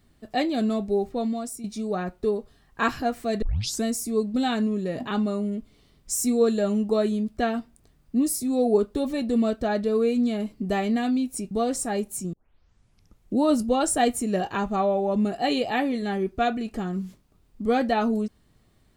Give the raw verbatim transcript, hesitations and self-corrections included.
Enye nɔbo ƒe mɔ si dzi wòato axe fe ɖe ame siwo gblẽa nu le ame ŋu siwo le ŋgɔ yim ta. Nu siwo wòto vɛ dometɔ aɖewoe nye Dynamite Ball Sighting. Wolves Ball Sighting le aʋawɔwɔ me eye Ireland Republican Brotherhood